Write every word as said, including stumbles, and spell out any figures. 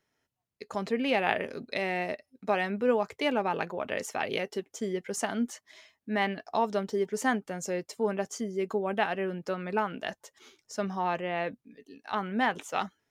kontrollerar eh, bara en bråkdel av alla gårdar i Sverige, typ tio procent. Men av de tio procenten så är det tvåhundratio gårdar runt om i landet som har eh, anmälts va?